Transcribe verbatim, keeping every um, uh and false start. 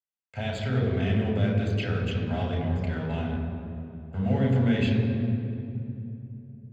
pastor of Emmanuel Baptist Church in Raleigh, North Carolina. For more information,